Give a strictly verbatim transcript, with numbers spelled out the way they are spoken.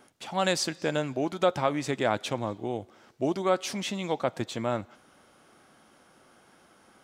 평안했을 때는 모두 다 다윗에게 아첨하고 모두가 충신인 것 같았지만